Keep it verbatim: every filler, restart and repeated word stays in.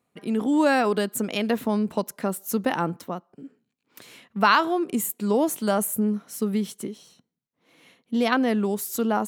in Ruhe oder zum Ende vom Podcast zu beantworten. Warum ist Loslassen so wichtig? Lerne loszulassen